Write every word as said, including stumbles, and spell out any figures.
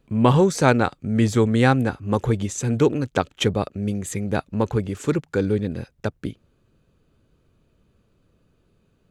ꯃꯍꯧꯁꯥꯅ ꯃꯤꯖꯣ ꯃꯤꯌꯥꯝꯅ ꯃꯈꯣꯏꯒꯤ ꯁꯟꯗꯣꯛꯅ ꯇꯥꯛꯆꯕ ꯃꯤꯡꯁꯤꯡꯗ ꯃꯈꯣꯏꯒꯤ ꯐꯨꯔꯨꯞꯀ ꯂꯣꯏꯅꯅ ꯇꯞꯄꯤ꯫